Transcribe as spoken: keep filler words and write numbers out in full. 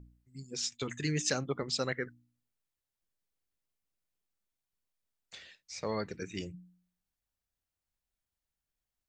مين يا اسطى؟ انت قلت لي ميسي عنده كام سنة كده؟ سبعة وثلاثين.